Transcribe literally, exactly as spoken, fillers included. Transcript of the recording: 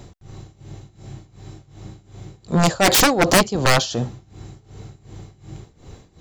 Не хочу вот эти ваши.